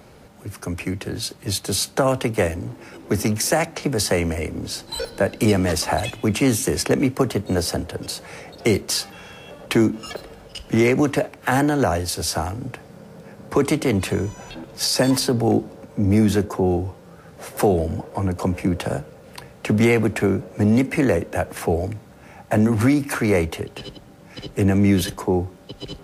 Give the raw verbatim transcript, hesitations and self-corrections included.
with computers is to start again with exactly the same aims that E M S had, which is this. Let me put it in a sentence. It's to be able to analyze a sound, put it into sensible musical form on a computer, to be able to manipulate that form and recreate it in a musical